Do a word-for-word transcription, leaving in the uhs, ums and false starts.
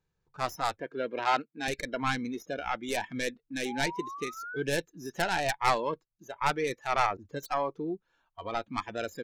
ካሳ ተክለ ብርሃን ናይ ቀዳማይ ሚኒስተር አብይ አሕመድ ናይ ዩናይትድ ስቴትስ ዑደት ዝተራየ ዓወት ዝዓበየ ተራ ዝተጻወቱ አባላት ማሕበረሰብ